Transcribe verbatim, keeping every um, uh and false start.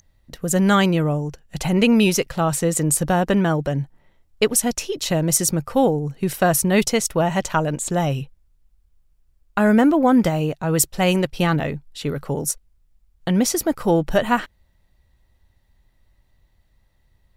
was a nine-year-old attending music classes in suburban Melbourne. It was her teacher, Missus McCall, who first noticed where her talents lay. "I remember one day I was playing the piano," she recalls, "and Missus McCall put her